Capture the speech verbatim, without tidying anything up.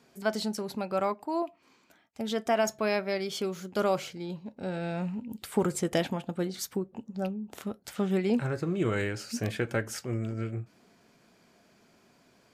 z dwa tysiące ósmego roku. Także teraz pojawiali się już dorośli yy, twórcy też, można powiedzieć, współtworzyli. Ale to miłe jest, w sensie tak...